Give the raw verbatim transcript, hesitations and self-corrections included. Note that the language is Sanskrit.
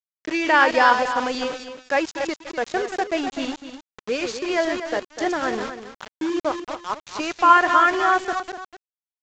क्रीडायाः समये कैश्चित् प्रशंसकैः रेशियल् तर्जनानि अतीव आक्षेपार्हाणि आसन्।